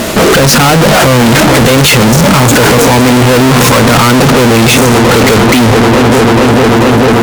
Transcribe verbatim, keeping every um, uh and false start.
Prasad earned credentials after performing well for the Andhra Pradesh cricket team.